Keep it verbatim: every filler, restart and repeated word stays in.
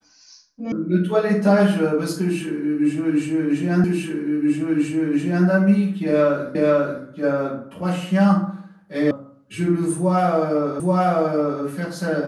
Mais Le toilettage, euh, parce que je, je, je- j'ai un, je- je- je- j'ai un ami qui a, qui a, qui a trois chiens et je le vois, euh, vois euh, faire ça.